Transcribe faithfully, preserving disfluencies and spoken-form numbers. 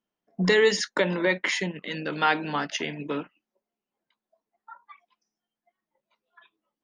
There is convection in the magma chamber.